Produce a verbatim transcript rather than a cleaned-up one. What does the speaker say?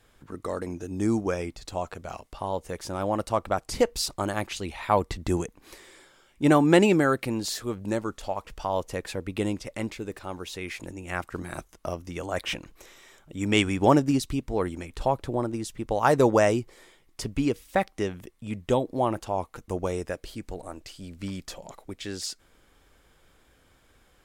regarding the new way to talk about politics, and I want to talk about tips on actually how to do it. You know, many Americans who have never talked politics are beginning to enter the conversation in the aftermath of the election. You may be one of these people, or you may talk to one of these people. Either way, to be effective, you don't want to talk the way that people on T V talk, which is